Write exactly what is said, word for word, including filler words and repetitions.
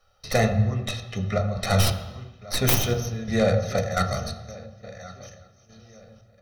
Dein Mund, du Blautasche, zischte Silvia verärgert.